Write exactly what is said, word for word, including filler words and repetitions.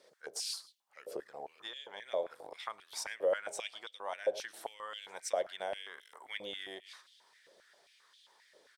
it's hopefully going to work. Yeah, I mean, one hundred percent, bro. And it's like you got the right attitude for it. And it's like, you know, when you